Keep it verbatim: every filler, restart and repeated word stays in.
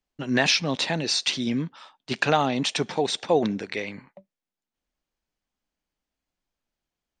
national tennis team declined to postpone the game.